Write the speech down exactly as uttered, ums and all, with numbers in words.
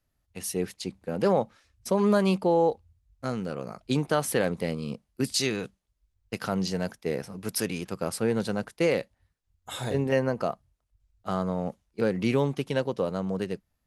エスエフ チックな。でも、そんなにこう、なんだろうな、インターステラーみたいに宇宙って感じじゃなくて、その物理とかそういうのじゃなくて、はい。全然なんか、あの、いわゆる理論的なことは何も出て